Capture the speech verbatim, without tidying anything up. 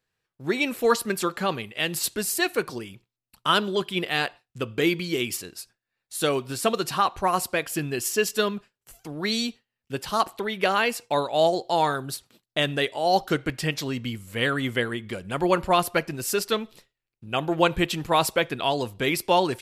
Reinforcements are coming, and specifically, I'm looking at the baby aces. So the, some of the top prospects in this system, three, the top three guys are all arms, and they all could potentially be very, very good. Number one prospect in the system, number one pitching prospect in all of baseball. If